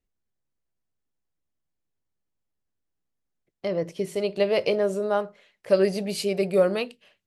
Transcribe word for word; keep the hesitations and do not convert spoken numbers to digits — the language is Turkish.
Evet, kesinlikle ve en azından kalıcı bir şey de görmek